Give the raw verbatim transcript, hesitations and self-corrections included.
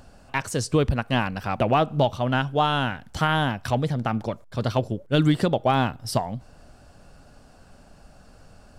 access ด้วยพนักงานนะครับแต่ว่าบอกเขานะว่าถ้าเขาไม่ทำตามกฎเขาจะเข้าคุกแล้วลุยส์ก็บอกว่าสอง